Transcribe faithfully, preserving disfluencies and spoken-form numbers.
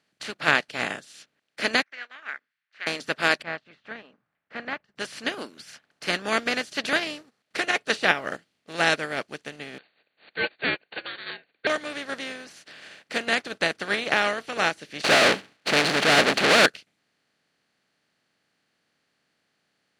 to podcasts. Connect the alarm. Change the podcast you stream. Connect the snooze. Ten more minutes to dream. Connect the shower. Lather up with the news. Or movie reviews. Connect with that three-hour philosophy show. Changing the drive into work.